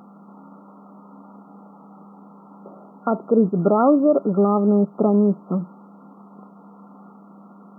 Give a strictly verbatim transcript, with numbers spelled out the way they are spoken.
Открыть браузер, главную страницу.